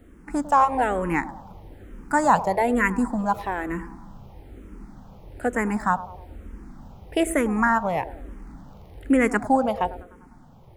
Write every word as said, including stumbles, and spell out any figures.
ที่จ้างเราเนี่ยก็อยากจะได้งานที่คุ้มราคานะเข้าใจไหมครับพี่เซ็งมากเลยอะมีอะไรจะพูดไหมครับ